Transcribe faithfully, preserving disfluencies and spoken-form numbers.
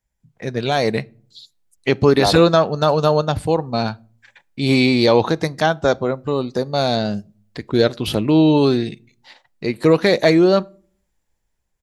en el aire, eh, podría ser Claro. una, una, una buena forma. Y a vos que te encanta, por ejemplo, el tema de cuidar tu salud, y- eh, creo que ayuda